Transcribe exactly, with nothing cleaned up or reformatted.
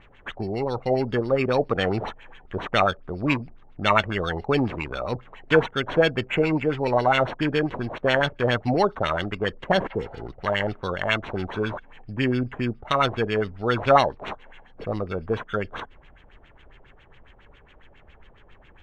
school or hold delayed openings to start the week. Not here in Quincy, though. District said the changes will allow students and staff to have more time to get tested and plan for absences due to positive results. Some of the district's